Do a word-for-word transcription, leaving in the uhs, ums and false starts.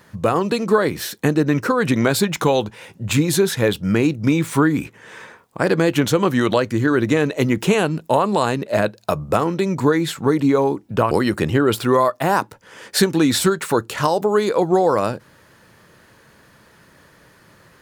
Bound in Grace, and an encouraging message called Jesus Has Made Me Free. I'd imagine some of you would like to hear it again, and you can online at abounding grace radio dot com, or you can hear us through our app. Simply search for Calvary Aurora